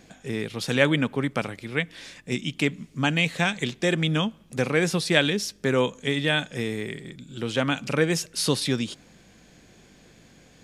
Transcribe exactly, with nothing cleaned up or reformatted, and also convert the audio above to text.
eh, Rosalía Winocuri Parraguirre, eh, y que maneja el término de redes sociales, pero ella eh, los llama redes sociodigitales.